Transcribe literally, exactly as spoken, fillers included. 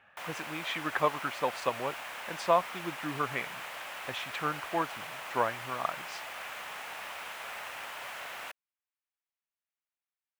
Presently she recovered herself somewhat, and softly withdrew her hand, as she turned towards me, drying her eyes.